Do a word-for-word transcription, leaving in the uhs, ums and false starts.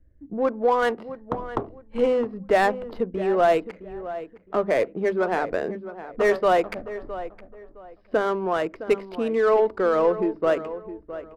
would want his death to be like, okay, here's what happened. There's like some like sixteen year old girl who's like